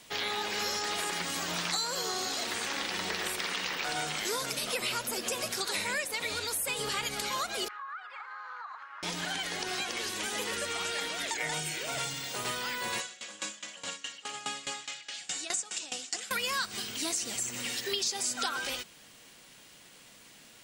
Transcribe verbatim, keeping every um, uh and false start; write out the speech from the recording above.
Look, your hat's identical to hers. Everyone will say you had it copied. Yes, okay. And hurry up. Yes, yes. Misha, stop it.